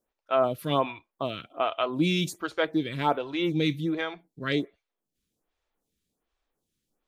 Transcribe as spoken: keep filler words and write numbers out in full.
uh, from uh, a, a league's perspective and how the league may view him, right?